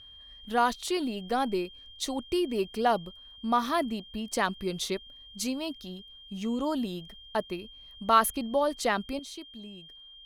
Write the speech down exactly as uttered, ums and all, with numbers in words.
ਰਾਸ਼ਟਰੀ ਲੀਗਾਂ ਦੇ ਚੋਟੀ ਦੇ ਕਲੱਬ ਮਹਾਂਦੀਪੀ ਚੈਂਪੀਅਨਸ਼ਿਪ ਜਿਵੇਂ ਕਿ ਯੂਰੋ ਲੀਗ ਅਤੇ ਬਾਸਕਟਬਾਲ ਚੈਂਪੀਅਨਸ਼ਿਪ ਲੀਗ